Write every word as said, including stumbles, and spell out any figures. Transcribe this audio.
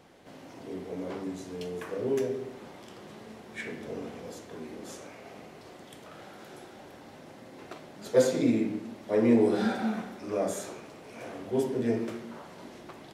Мы помолились за его здоровье, чтобы он воспалился. Спаси и помилуй нас, Господи.